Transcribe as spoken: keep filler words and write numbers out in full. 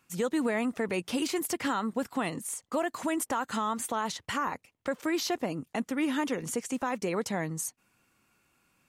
you'll be wearing for vacations to come with Quince. Go to quince.com slash pack for free shipping and three sixty-five day returns.